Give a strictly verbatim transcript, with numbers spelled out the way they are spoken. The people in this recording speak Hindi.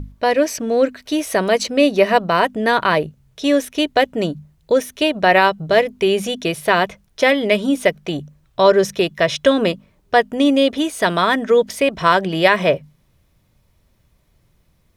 पर उस मूर्ख की समझ में यह बात न आई, कि उसकी पत्नी, उसके बराबर तेज़ी के साथ चल नहीं सकती, और उसके कष्टों में, पत्नी ने भी समान रूप से भाग लिया है।